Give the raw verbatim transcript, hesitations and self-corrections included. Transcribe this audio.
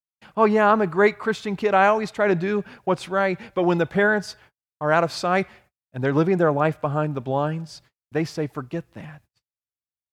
Oh yeah, I'm a great Christian kid. I always try to do what's right. But when the parents are out of sight and they're living their life behind the blinds, they say, forget that.